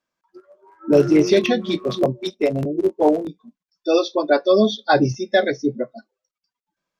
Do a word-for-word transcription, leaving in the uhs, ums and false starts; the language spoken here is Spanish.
Los dieciocho equipos compiten en un grupo único, todos contra todos a visita recíproca.